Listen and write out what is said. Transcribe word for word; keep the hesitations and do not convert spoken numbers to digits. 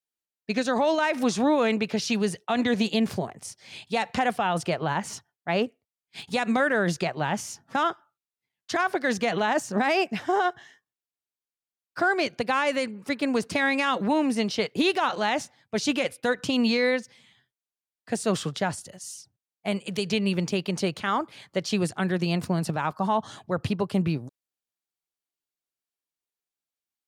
because her whole life was ruined because she was under the influence. Yet pedophiles get less, right? Yet murderers get less, huh? Traffickers get less, right? Huh? Kermit, the guy that freaking was tearing out wombs and shit, he got less, but she gets thirteen years because social justice. And they didn't even take into account that she was under the influence of alcohol, where people can be